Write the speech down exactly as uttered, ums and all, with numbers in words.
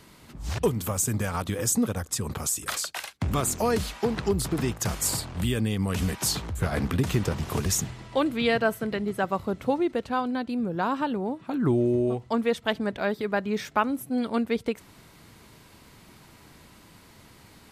Und was in der Radio Essen Redaktion passiert. Was euch und uns bewegt hat. Wir nehmen euch mit für einen Blick hinter die Kulissen. Und wir, das sind in dieser Woche Tobi Bitter und Nadine Müller. Hallo. Hallo. Und wir sprechen mit euch über die spannendsten und wichtigsten